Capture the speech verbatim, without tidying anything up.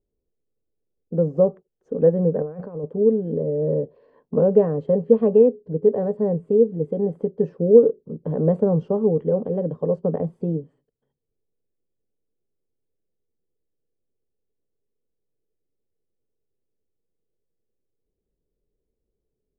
بالضبط، ولازم يبقى معاك على طول آآ مراجع عشان في حاجات بتبقى مثلًا save لسن الست شهور مثلًا شهر وتلاقيهم قال لك ده خلاص ما بقاش save.